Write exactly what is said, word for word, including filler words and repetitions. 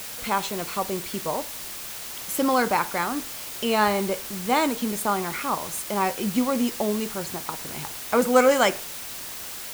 passion of helping people, similar background. And then it came to selling our house. And I, you were the only person that popped in my head. I was literally like,